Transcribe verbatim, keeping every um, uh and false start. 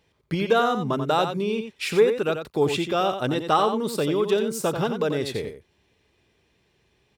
પીડા, મંદાગ્નિ, શ્વેત રક્તકોશિકા અને તાવનું સંયોજન સઘન બને છે.